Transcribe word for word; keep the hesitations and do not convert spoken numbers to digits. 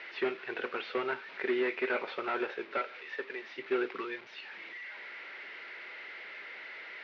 Entre personas, creía que era razonable aceptar ese principio de prudencia.